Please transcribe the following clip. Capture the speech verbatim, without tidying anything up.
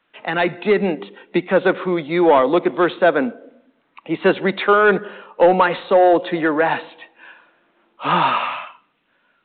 And I didn't because of who you are. Look at verse seven. He says, return, O my soul, to your rest.